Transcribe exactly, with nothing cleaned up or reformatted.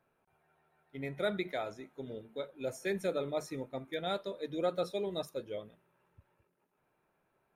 In entrambi i casi, comunque, l'assenza dal massimo campionato è durata solo una stagione.